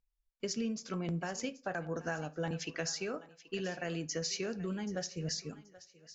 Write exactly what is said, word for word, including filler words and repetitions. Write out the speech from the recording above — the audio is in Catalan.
És l'instrument bàsic per abordar la planificació i la realització d'una investigació.